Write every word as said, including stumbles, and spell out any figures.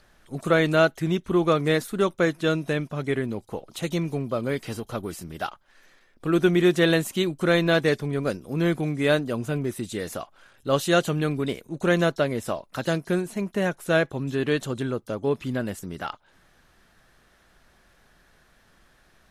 우크라이나 드니프로강의 수력발전 댐 파괴를 놓고 책임 공방을 계속하고 있습니다. 볼로드미르 젤렌스키 우크라이나 대통령은 오늘 공개한 영상 메시지에서 러시아 점령군이 우크라이나 땅에서 가장 큰 생태학살 범죄를 저질렀다고 비난했습니다.